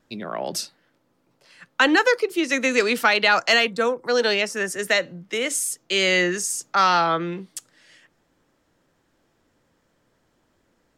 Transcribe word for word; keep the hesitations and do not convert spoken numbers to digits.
year-old. Another confusing thing that we find out, and I don't really know the answer to this, is that this is um,